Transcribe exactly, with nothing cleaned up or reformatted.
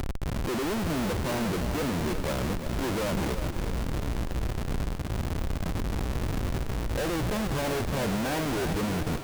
So the reason behind the dimming requirement is obvious. Although some products have manual dimming